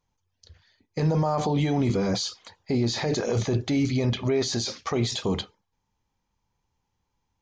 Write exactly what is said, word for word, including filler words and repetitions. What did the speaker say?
In the Marvel Universe, he is head of the Deviant Races priesthood.